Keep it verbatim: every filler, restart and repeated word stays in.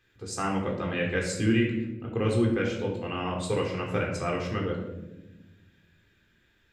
a számokat, amelyek ezt szűrik, akkor az Újpest ott van a, szorosan a Ferencváros mögött.